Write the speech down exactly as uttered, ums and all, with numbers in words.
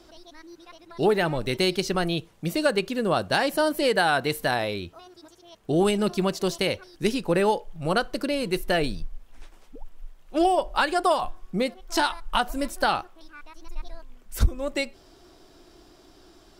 おいらも出ていけ島に店ができるのは大賛成だですたい。応援の気持ちとしてぜひこれをもらってくれですたい。おお、ありがとう。めっちゃ集めてた。その手